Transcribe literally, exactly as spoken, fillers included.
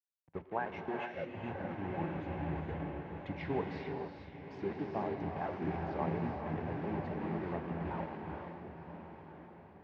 The Flashfish have equal warnings to choice. Say goodbye to battery anxiety and a military interrupting power.